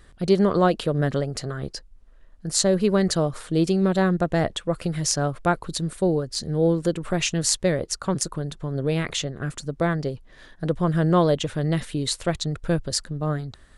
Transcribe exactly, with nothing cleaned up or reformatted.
I did not like your meddling tonight." And so he went off, leading Madame Babette rocking herself backwards and forwards in all the depression of spirits consequent upon the reaction after the brandy, and upon her knowledge of her nephew's threatened purpose combined.